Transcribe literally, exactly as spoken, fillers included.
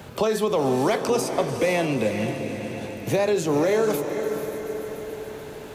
Plays with a reckless abandon that is rare to